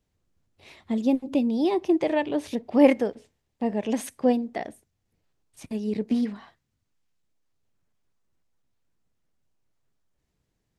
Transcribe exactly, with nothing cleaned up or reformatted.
Alguien tenía que enterrar los recuerdos, pagar las cuentas, seguir viva.